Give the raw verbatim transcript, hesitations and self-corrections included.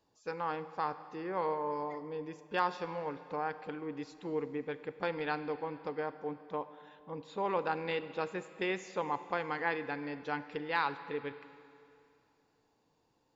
Se no, infatti, io mi dispiace molto eh, che lui disturbi perché poi mi rendo conto che appunto non solo danneggia se stesso, ma poi magari danneggia anche gli altri perché